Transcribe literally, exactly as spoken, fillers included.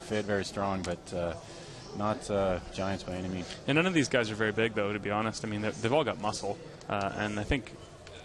fit, very strong, but uh, not uh, giants by any means. And none of these guys are very big, though, to be honest. I mean, they've all got muscle, uh, and I think